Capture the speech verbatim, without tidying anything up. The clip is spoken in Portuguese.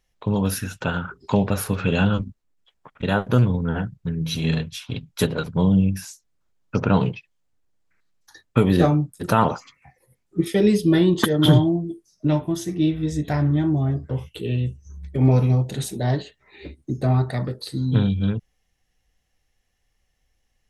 Como você está? Como passou o feriado? Feriado não, né? Um dia de Dia das Mães. Foi pra onde? Foi Então, visitá-la? infelizmente, eu não, não consegui visitar minha mãe, porque eu moro em outra cidade. Então, acaba que Uhum.